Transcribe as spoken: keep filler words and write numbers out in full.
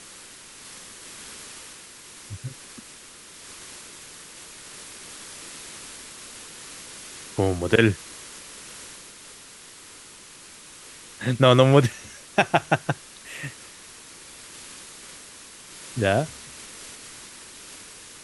Ujú. Como un motel. No, no un motel. ¿Ya?